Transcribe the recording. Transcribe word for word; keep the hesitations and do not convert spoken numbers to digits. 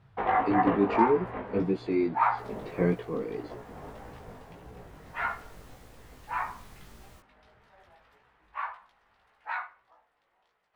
Individual overseas territories.